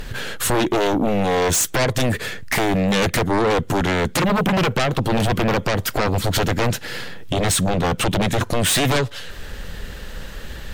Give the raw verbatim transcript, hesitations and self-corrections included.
Foi uh, um uh, Sporting que uh, acabou uh, por uh, terminar a primeira parte, ou pelo menos na primeira parte com algum fluxo atacante, e na segunda absolutamente irreconhecível.